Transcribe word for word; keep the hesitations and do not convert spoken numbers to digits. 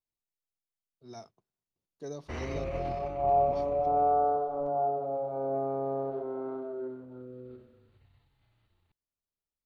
لا. كده فاضل لك محاولة.